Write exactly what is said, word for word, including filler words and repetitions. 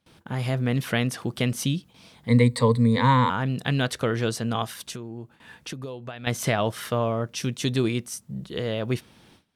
I have many friends who can see, and they told me, "Ah, I'm I'm not courageous enough to to go by myself or to to do it uh, with